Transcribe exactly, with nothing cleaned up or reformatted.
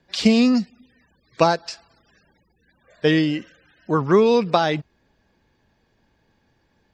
king, but they were ruled by